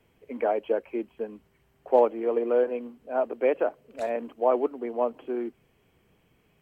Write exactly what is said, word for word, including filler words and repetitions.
engage our kids in quality early learning, uh, the better. And why wouldn't we want to